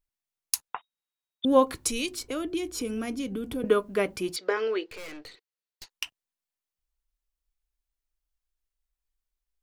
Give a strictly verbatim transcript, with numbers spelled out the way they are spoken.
Wuok tich e odiechieng' ma ji duto dokga tich bang' wikend.